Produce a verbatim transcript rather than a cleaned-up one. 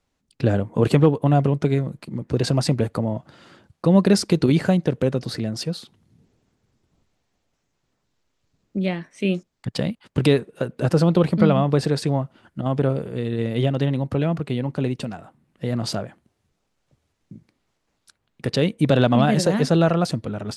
Claro. O, por ejemplo, una pregunta que, que me podría ser más simple es como, ¿cómo crees que tu hija interpreta tus silencios? Ya, sí. ¿Cachai? Porque a- hasta ese momento, por ejemplo, la Ujú. mamá puede ser así como, no, pero eh, ella no tiene ningún problema porque yo nunca le he dicho nada. Ella no sabe. ¿Cachai? Y para la Es mamá esa, verdad. esa es la relación, pues la relación